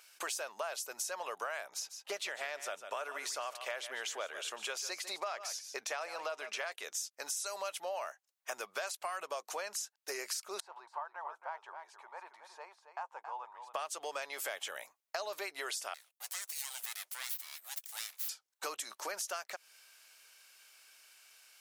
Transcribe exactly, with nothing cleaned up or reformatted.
percent less than similar brands. Get your hands on buttery soft cashmere sweaters from just sixty bucks, Italian leather jackets, and so much more. And the best part about Quince, they exclusively partner with factories committed to safe, ethical, and responsible manufacturing. Elevate your style. Go to quince dot com.